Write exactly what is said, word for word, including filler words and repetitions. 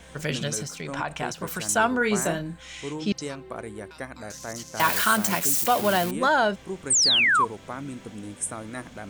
Revisionist History podcast, where for some reason he that context. But what I love